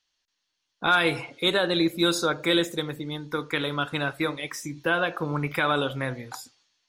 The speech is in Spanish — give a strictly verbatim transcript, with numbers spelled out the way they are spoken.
Ay, era delicioso aquel estremecimiento que la imaginación excitada comunicaba a los nervios.